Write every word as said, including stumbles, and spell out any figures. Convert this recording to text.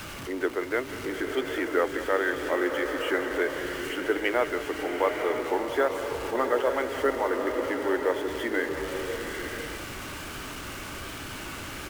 independent, instituții de aplicare a legii eficiente și determinate să combată corupția, un angajament ferm al executivului de a susține